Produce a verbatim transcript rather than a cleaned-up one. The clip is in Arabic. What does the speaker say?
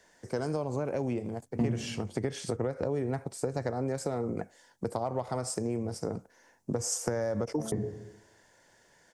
الكلام ده وانا صغير قوي يعني، ما افتكرش ما افتكرش ذكريات قوي، لان انا كنت ساعتها كان عندي مثلا بتاع اربع خمس سنين مثلا. بس آه، بشوف